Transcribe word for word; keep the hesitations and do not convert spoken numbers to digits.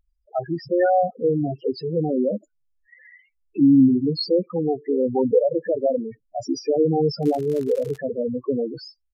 así sea en la sección de Navidad, y no sé, como que volver a recargarme, así sea una vez al año, volver a recargarme con ellos.